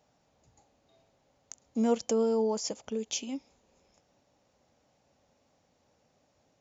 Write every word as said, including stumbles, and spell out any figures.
мертвые осы включи